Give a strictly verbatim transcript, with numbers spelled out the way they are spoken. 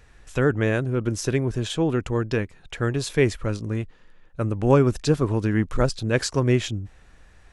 The third man, who had been sitting with his shoulder toward Dick, turned his face presently, and the boy with difficulty repressed an exclamation.